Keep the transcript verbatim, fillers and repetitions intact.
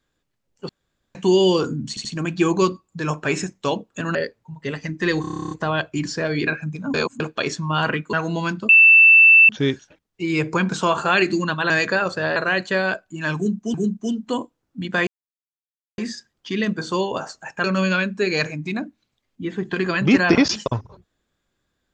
Estuvo, si, si no me equivoco, de los países top, en una, como que a la gente le gustaba irse a vivir a Argentina, de los países más ricos en algún momento, Sí, y después empezó a bajar y tuvo una mala década, o sea, racha, y en algún, pu- algún punto mi país, Chile, empezó a, a estar económicamente que Argentina, y eso históricamente era, ¿viste eso?